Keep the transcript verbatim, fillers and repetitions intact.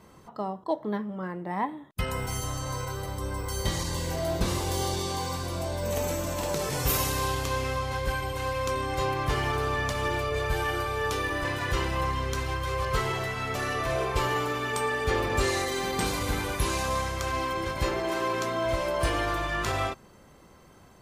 có cục nàng màn ra